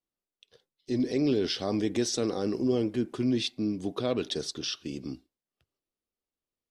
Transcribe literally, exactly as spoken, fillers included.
In Englisch haben wir gestern einen unangekündigten Vokabeltest geschrieben.